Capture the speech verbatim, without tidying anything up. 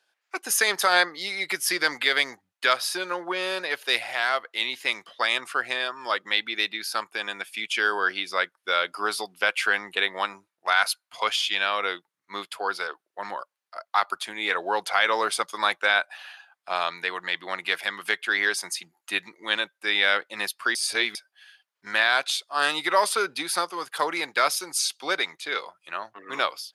At the same time, you, you could see them giving Dustin a win if they have anything planned for him. Like maybe they do something in the future where he's like the grizzled veteran getting one last push, you know, to move towards a one more opportunity at a world title or something like that. Um, they would maybe want to give him a victory here since he didn't win at the uh, in his pre-save match. And you could also do something with Cody and Dustin splitting too. You know, mm-hmm. Who knows?